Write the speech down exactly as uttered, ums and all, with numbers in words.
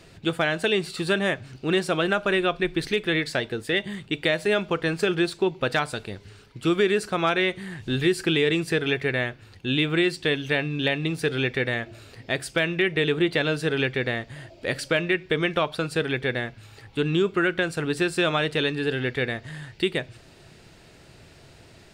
जो financial institution है उन्हें समझना पड़ेगा अपने पिछले क्रेडिट साइकिल से कि कैसे हम पोटेंशियल रिस्क को बचा सकें। जो भी रिस्क हमारे रिस्क लेयरिंग से रिलेटेड है, लिवरेज लैंडिंग से रिलेटेड है, एक्सपेंडेड डिलीवरी चैनल से रिलेटेड है, एक्सपेंडेड पेमेंट ऑप्शन से रिलेटेड है, जो न्यू प्रोडक्ट एंड सर्विसेज से हमारे चैलेंजेस रिलेटेड हैं, ठीक है।